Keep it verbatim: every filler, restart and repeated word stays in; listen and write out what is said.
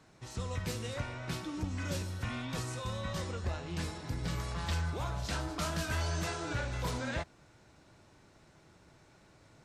Solo quedé duro y frío sobre el barril.